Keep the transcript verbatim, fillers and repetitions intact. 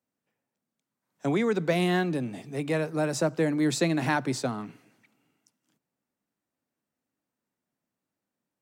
And we were the band, and they get let us up there, and we were singing a happy song.